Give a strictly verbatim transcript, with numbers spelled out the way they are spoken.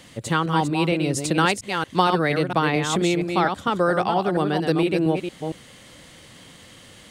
The town hall meeting is tonight, moderated by Shamim Clark Hubbard, Alderwoman. The meeting will